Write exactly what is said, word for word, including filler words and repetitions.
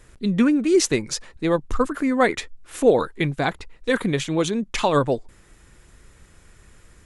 In doing these things, they were perfectly right, for, in fact, their condition was intolerable.